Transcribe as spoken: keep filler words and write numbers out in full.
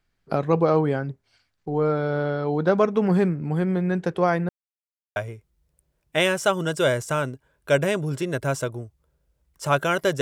قربوا قوي يعني. و... وده برضو مهم مهم ان انت توعي الناس. आहे ऐं असां हुन जो अहसान कॾहिं भुलिजी नथा सघूं, छाकाणि त